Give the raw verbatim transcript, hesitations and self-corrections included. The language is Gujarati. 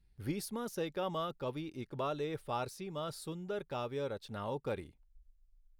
વીસમા સૈકામાં કવિ ઇકબાલે ફારસીમાં સુંદર કાવ્ય રચનાઓ કરી.